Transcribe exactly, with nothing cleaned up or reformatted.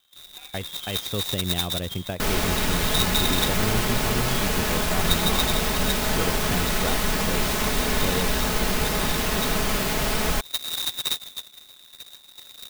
I I still say now, but I think that gave me permission to do generation farming because I thought it was sort of transgressed place.